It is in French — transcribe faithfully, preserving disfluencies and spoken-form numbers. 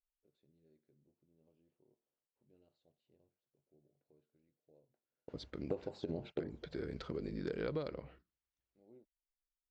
C'est vrai que c'est une île avec euh, beaucoup d'énergie, faut, faut bien la ressentir. Je sais pas quoi, bon après est-ce que j'y crois? Ouais, c'est pas une, Pas forcément, je c'est pas t'avoue. une, peut-être une très bonne idée d'aller là-bas alors. Oui,